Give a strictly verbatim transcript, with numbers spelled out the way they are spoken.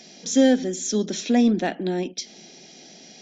Observers saw the flame that night.